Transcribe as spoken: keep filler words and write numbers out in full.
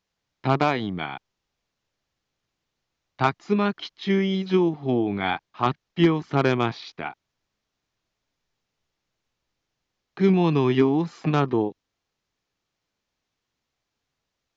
ただいま。竜巻注意情報が発表されました。雲の様子など